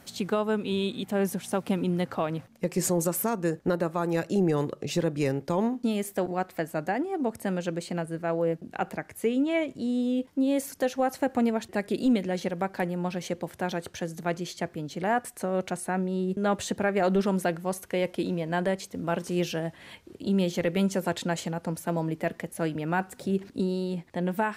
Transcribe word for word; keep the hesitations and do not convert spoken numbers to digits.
ścigowym i, i to jest już całkiem inny koń. Jakie są zasady nadawania imion źrebiętom? Nie jest to łatwe zadanie, bo chcemy, żeby się nazywały atrakcyjnie i nie jest to też łatwe, ponieważ takie imię dla źrebaka nie może się powtarzać przez dwadzieścia pięć lat, co czasami no, przyprawia o dużą zagwozdkę, jakie imię nadać, tym bardziej, że imię źrebięcia zaczyna się na tą samą literkę co imię matki i ten wach